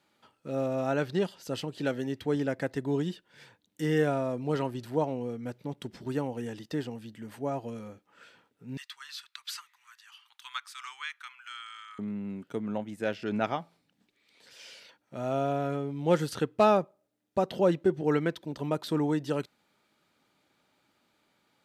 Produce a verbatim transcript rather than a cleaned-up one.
heu, à l'avenir, sachant qu'il avait nettoyé la catégorie et heu, moi j'ai envie de voir, heu, maintenant Topuria en réalité, j'ai envie de le voir, heu, nettoyer ce top cinq, on va dire. Contre Max Holloway comme le mmh, comme l'envisage Nara? Heu, moi je serais pas pas trop hypé pour le mettre contre Max Holloway direct